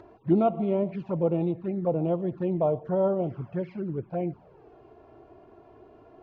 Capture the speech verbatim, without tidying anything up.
Do not be anxious about anything, but in everything by prayer and petition with thanks